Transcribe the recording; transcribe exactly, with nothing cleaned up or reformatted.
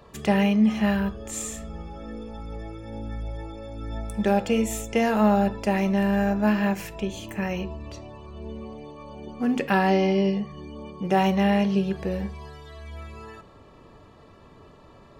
dein Herz. Dort ist der Ort deiner Wahrhaftigkeit und all deiner Liebe.